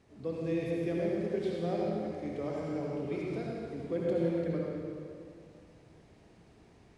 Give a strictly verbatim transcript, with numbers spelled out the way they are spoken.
donde efectivamente personal que trabaja en la autovista encuentra el tema